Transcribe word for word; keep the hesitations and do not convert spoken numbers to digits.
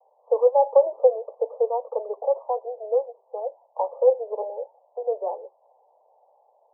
Ce repas polyphonique se présente comme le compte-rendu d'une audition en treize journées inégales.